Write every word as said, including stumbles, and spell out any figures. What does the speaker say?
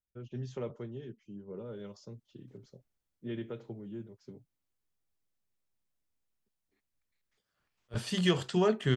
Je l'ai mis sur la poignée et puis voilà, elle est enceinte qui est comme ça. Et elle est pas trop mouillée, donc c'est bon. Figure-toi que